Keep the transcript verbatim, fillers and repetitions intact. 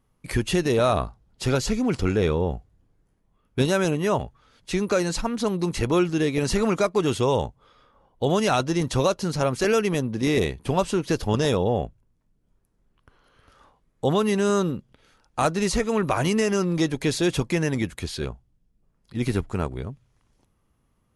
교체돼야 제가 세금을 덜 내요. 왜냐면은요, 지금까지는 삼성 등 재벌들에게는 세금을 깎아줘서 어머니 아들인 저 같은 사람 셀러리맨들이 종합소득세 더 내요. 어머니는 아들이 세금을 많이 내는 게 좋겠어요? 적게 내는 게 좋겠어요? 이렇게 접근하고요.